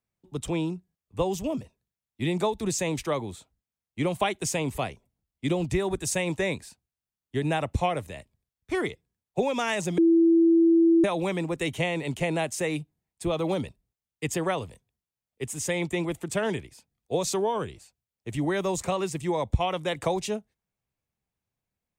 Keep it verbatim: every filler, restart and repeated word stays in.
between those women. You didn't go through the same struggles. You don't fight the same fight. You don't deal with the same things. You're not a part of that, period. Who am I as a man to tell women what they can and cannot say to other women? It's irrelevant. It's the same thing with fraternities or sororities. If you wear those colors, if you are a part of that culture,